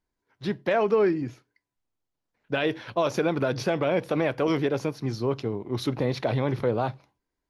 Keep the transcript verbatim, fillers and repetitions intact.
De pé o dois. Daí, ó, você lembra da, de lembra antes também? Até o Vieira Santos me zoou, que o, o subtenente Carrione foi lá.